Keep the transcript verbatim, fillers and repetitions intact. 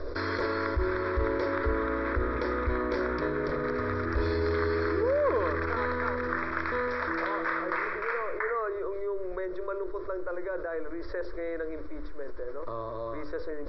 Lang talaga dahil recess ngayon ng impeachment, eh, no? Uh, recess ngayon